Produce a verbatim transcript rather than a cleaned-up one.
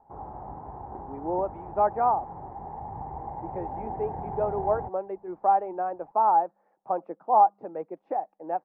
We will abuse our job because you think you go to work Monday through Friday, nine to five, punch a clock to make a check, and that's